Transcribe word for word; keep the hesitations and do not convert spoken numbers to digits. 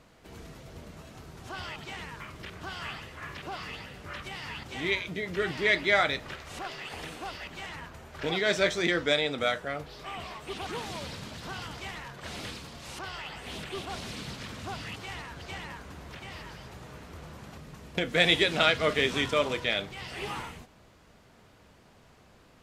Yeah, yeah, got it. Can you guys actually hear Benny in the background? Benny getting hype? Okay, so you totally can.